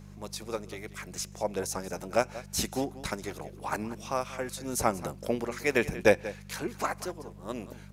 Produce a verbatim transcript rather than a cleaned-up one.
뭐 지구 단위 계획에 반드시 포함될 사항이라든가 지구 단위 계획으로 완화할 수 있는 사항 등 공부를 하게 될 텐데 결과적으로는